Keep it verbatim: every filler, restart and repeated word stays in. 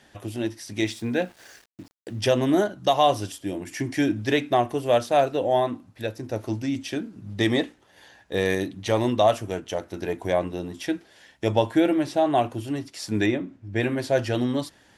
narkozun etkisi geçtiğinde canını daha az acıtıyormuş. Çünkü direkt narkoz verselerdi o an platin takıldığı için demir e, canın daha çok acıtacaktı direkt uyandığın için. Ya bakıyorum mesela narkozun etkisindeyim. Benim mesela canım nasıl